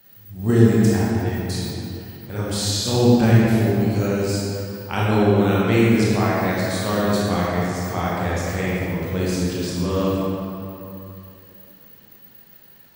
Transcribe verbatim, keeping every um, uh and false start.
really tapping into. And I'm so thankful because I know when I made this podcast, I started this podcast, this podcast came from a place of just love.